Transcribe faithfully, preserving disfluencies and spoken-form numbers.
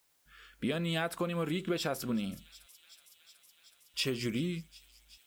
بیا نیت کنیم و ریگ بچسبونیم. چجوری؟